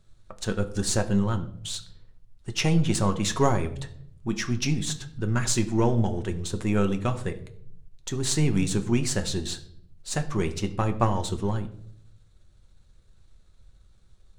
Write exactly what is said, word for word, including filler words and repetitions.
of the seven lamps, the changes are described which reduced the massive roll mouldings of the early Gothic to a series of recesses separated by bars of light.